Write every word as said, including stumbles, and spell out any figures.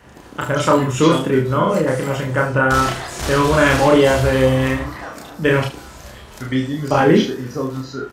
haceros a un Surstrip, ¿no? Ya que nos encanta. Tengo algunas memorias de, de los... Vale.